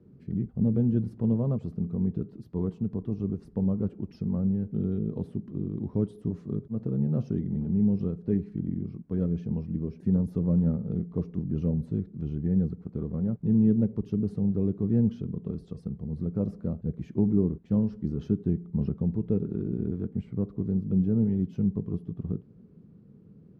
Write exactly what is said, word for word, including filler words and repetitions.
chwili. Ona będzie dysponowana przez ten komitet społeczny po to, żeby wspomagać utrzymanie osób, uchodźców na terenie naszej gminy. Mimo że w tej chwili już pojawia się możliwość finansowania kosztów bieżących, wyżywienia, zakwaterowania, niemniej jednak potrzeby są daleko większe, bo to jest czasem pomoc lekarska, jakiś ubiór, książki, zeszyty, może komputer w jakimś przypadku, więc będziemy mieli czym po prostu trochę